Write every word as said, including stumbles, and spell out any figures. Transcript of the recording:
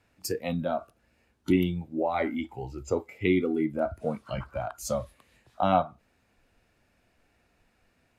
to end up being y equals. It's okay to leave that point like that. So um,